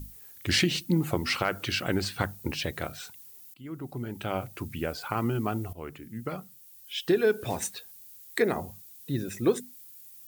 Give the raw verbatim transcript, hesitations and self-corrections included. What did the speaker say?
Geschichten vom Schreibtisch eines Faktencheckers. Geodokumentar Tobias Hamelmann heute über Stille Post. Genau, dieses Lust